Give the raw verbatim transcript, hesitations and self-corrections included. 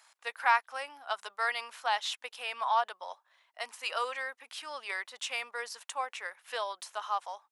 The crackling of the burning flesh became audible, and the odor peculiar to chambers of torture filled the hovel.